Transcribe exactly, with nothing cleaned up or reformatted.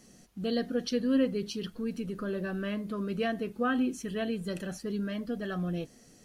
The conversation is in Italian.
Delle procedure e dei circuiti di collegamento mediante i quali si realizza il trasferimento della moneta.